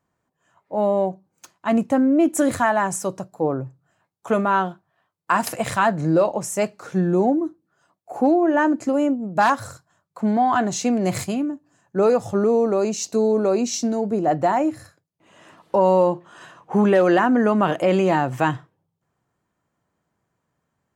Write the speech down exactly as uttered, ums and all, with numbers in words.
או אני תמיד צריכה לעשות הכל. כלומר, אף אחד לא עושה כלום, כולם תלויים בך כמו אנשים נכים, לא יאכלו, לא ישתו, לא ישנו בלעדייך, או הוא לעולם לא מראה לי אהבה.